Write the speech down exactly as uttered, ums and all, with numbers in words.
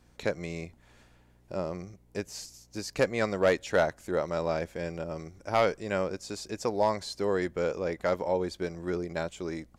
kept me, um, it's just kept me on the right track throughout my life. And um, how, you know, it's just, it's a long story, but like I've always been really naturally